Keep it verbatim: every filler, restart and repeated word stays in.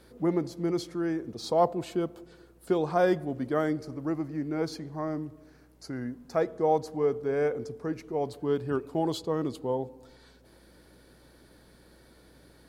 women's ministry and discipleship. Phil Haig will be going to the Riverview Nursing Home to take God's word there and to preach God's word here at Cornerstone as well.